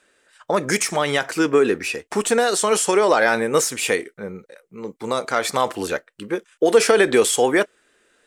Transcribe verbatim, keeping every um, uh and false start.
Ama güç manyaklığı böyle bir şey. Putin'e sonra soruyorlar yani nasıl bir şey, buna karşı ne yapılacak gibi. O da şöyle diyor: Sovyet